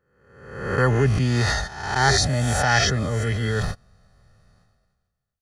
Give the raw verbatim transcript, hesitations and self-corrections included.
there would be axe manufacturing over here.